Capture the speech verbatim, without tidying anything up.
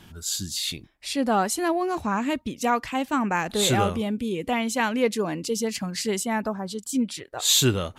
的事情。是的，现在温哥华还比较开放吧，对 Airbnb， 但是像列治文这些城市现在都还是禁止的。是的，